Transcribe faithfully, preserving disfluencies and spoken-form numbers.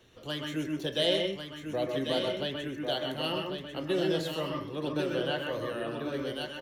Plain Truth Today, brought to you by the plain truth dot com. I'm doing this from a little bit of an echo here. I'm doing an echo.